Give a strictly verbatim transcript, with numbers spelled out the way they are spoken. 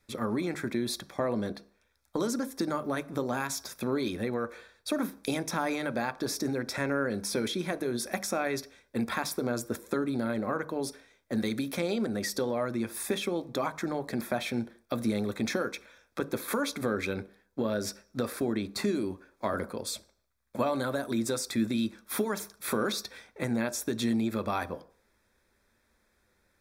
are reintroduced to Parliament, Elizabeth did not like the last three. They were sort of anti-Anabaptist in their tenor, and so she had those excised and passed them as the thirty-nine Articles, and they became, and they still are, the official doctrinal confession of the Anglican Church. But the first version was the forty-two Articles. Well, now that leads us to the fourth first, and that's the Geneva Bible.